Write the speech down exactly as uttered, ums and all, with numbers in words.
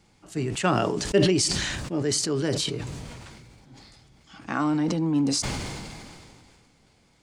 For your child, at least while they still let you. Alan, I didn't mean to...